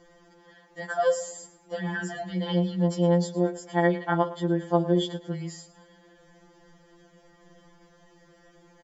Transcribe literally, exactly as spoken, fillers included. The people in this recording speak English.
Thus, there hasn't been any maintenance works carried out to refurbish the place.